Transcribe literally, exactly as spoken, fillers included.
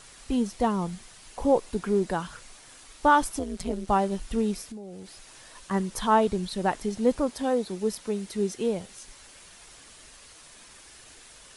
These down, caught the Gruagach, fastened him by the three smalls, and tied him so that his little toes were whispering to his ears.